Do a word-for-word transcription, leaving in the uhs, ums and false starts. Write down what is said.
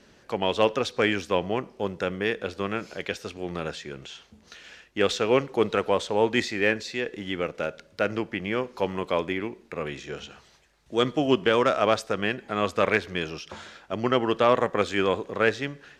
com als altres països del món on també es donen aquestes vulneracions. I el segon, contra qualsevol dissidència i llibertat, tant d'opinió com, no cal dir-ho, religiosa. Ho hem pogut veure abastament en els darrers mesos, amb una brutal repressió del règim